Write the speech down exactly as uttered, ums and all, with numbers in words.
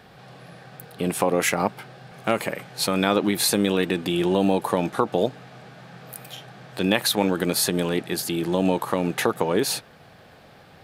in Photoshop. Okay, so now that we've simulated the Lomo Chrome Purple, the next one we're going to simulate is the Lomo Chrome Turquoise.